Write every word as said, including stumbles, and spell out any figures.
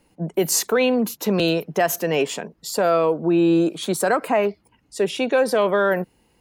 it screamed to me destination. So we, she said, okay. So she goes over and